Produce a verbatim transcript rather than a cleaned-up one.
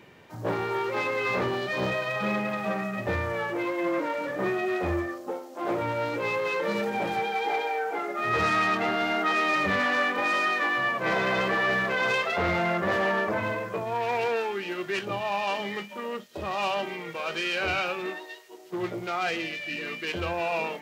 Somebody else, tonight you belong